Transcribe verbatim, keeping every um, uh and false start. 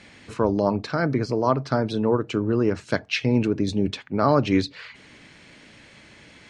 for a long time, because a lot of times in order to really affect change with these new technologies,